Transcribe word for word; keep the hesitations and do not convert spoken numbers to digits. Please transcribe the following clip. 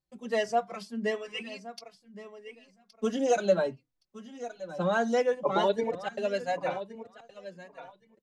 कुछ ऐसा प्रश्न दे मुझे, ऐसा प्रश्न दे मुझे, कुछ भी कर ले भाई, कुछ भी कर ले भाई, समझ ले, क्योंकि पांच दिन चालेगा वैसा है,